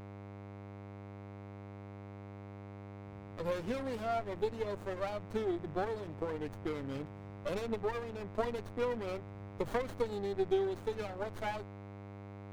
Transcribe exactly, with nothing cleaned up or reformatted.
Okay, here we have a video for lab two, the boiling point experiment. And in the boiling point experiment, the first thing you need to do is figure out what size